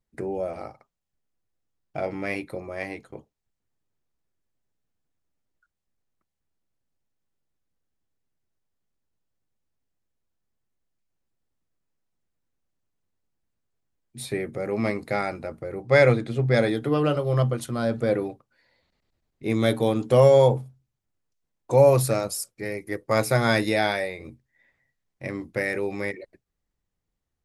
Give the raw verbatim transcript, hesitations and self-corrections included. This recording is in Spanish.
Tú a, a México, México. Sí, Perú me encanta, Perú. Pero si tú supieras, yo estuve hablando con una persona de Perú y me contó cosas que, que pasan allá en, en Perú. Mira,